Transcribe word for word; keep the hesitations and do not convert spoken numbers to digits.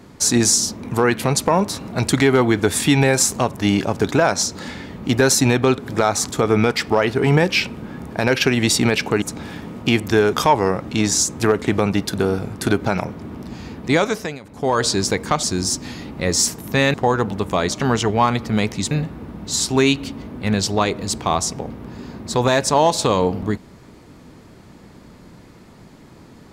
This is very transparent, and together with the thinness of the, of the glass, it does enable the glass to have a much brighter image, and actually this image quality if the cover is directly bonded to the, to the panel. The other thing, of course, is that Cusses as thin, portable device. Customers are wanting to make these thin, sleek, and as light as possible. So that's also